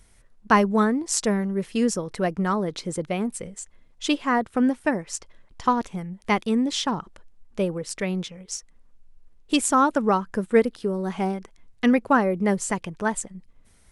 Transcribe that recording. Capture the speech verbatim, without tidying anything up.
By one stern refusal to acknowledge his advances, she had from the first taught him that in the shop they were strangers. He saw the rock of ridicule ahead, and required no second lesson.